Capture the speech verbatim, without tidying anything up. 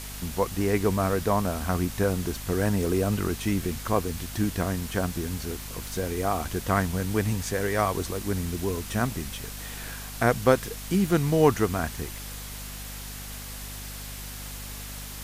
what Diego Maradona, how he turned this perennially underachieving club into two-time champions of, of Serie A at a time when winning Serie A was like winning the World Championship. Uh, but even more dramatic,